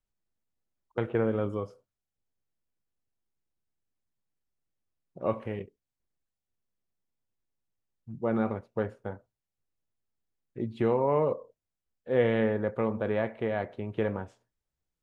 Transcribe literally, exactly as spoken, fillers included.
Cualquiera de las dos. Ok, buena respuesta. Yo eh, le preguntaría que a quién quiere más.